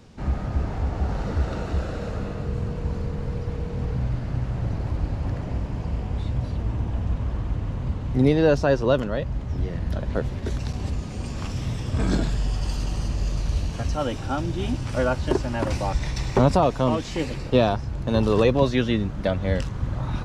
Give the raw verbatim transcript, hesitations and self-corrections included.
You needed a size eleven, right? Yeah. Alright, perfect. That's how they come, G? Or that's just another box? No, that's how it comes. Oh shit. Yeah, and then the label is usually down here.